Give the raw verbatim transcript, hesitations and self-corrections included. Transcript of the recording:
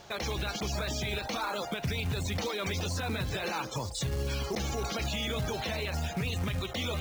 Csodálatos mesélet várat, mert létezik olyan, amit a szemeddel láthatsz. Ufók meg híradók helyett, nézd meg, hogy kilak